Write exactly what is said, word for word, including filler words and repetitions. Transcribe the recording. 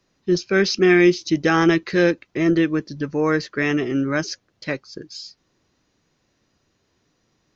His first marriage, to Donna Cook, ended with a divorce granted in Rusk, Texas.